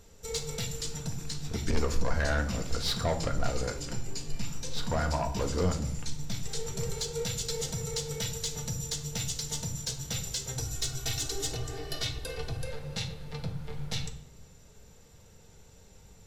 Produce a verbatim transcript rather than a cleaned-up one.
The beautiful heron with the sculpin of it, Esquimalt Lagoon.